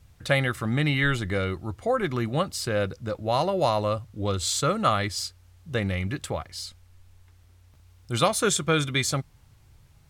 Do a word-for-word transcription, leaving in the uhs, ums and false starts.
entertainer from many years ago reportedly once said that Walla Walla was so nice they named it twice. There's also supposed to be some